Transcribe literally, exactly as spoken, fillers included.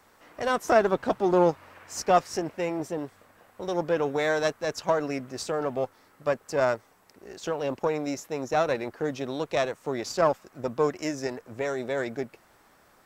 And outside of a couple little scuffs and things and a little bit of wear, that, that's hardly discernible. But uh, certainly I'm pointing these things out. I'd encourage you to look at it for yourself. The boat is in very, very good condition.